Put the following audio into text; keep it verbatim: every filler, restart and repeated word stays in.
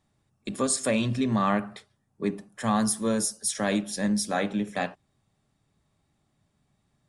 It was faintly marked with transverse stripes and slightly flat.